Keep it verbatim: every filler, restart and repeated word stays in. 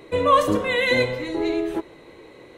Must make